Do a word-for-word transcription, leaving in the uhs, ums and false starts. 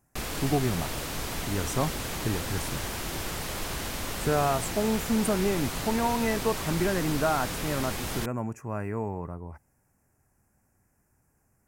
두 곡의 음악 이어서 들려드렸습니다. 자, 송순서님, 통영에도 단비가 내립니다. 아침에 일어나 빗소리가 너무 좋아요 라고